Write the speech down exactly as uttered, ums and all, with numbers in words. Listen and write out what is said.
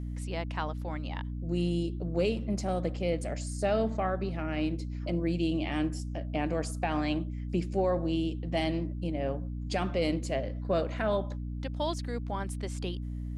California. We wait until the kids are so far behind in reading and and or spelling before we then, you know, jump in to, quote, help. DePole's group wants the state